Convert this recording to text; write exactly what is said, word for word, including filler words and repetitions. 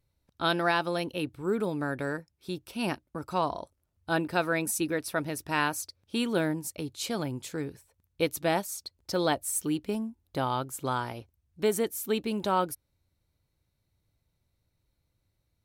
Unraveling a brutal murder he can't recall. Uncovering secrets from his past, he learns a chilling truth. It's best to let sleeping dogs lie. Visit sleeping dogs.